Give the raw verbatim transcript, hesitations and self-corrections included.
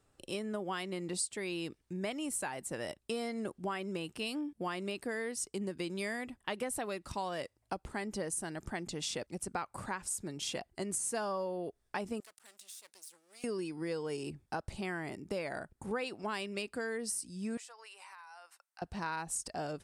in the wine industry, many sides of it. In winemaking, winemakers in the vineyard, I guess I would call it apprentice and apprenticeship. It's about craftsmanship. And so I think apprenticeship is really, really apparent there. Great winemakers usually have a past of